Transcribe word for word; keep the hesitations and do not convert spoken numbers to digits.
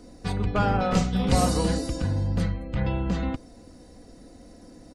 Goodbye tomorrow.